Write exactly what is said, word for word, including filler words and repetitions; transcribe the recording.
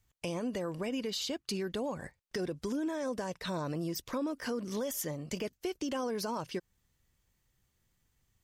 And they're ready to ship to your door. Go to Blue Nile dot com and use promo code LISTEN to get fifty dollars off your